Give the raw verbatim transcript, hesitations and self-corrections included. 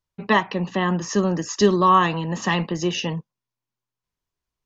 back and found the cylinder still lying in the same position.